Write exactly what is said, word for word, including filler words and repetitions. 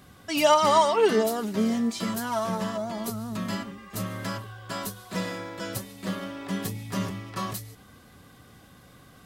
Your loving charm.